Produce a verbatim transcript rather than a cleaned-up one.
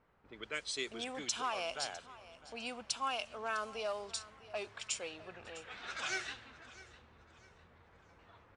Would that say it was you would good tie it. Bad? Well, you would tie it around the old oak tree, wouldn't you?